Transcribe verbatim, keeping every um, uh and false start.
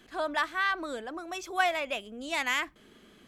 เทอมละห้าหมื่นแล้วมึงไม่ช่วยอะไรเด็กอย่างเงี้ยนะ